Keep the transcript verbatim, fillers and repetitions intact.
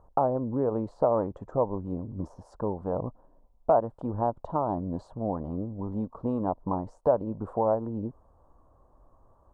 I am really sorry to trouble you, Missus Scoville, but if you have time this morning, will you clean up my study before I leave?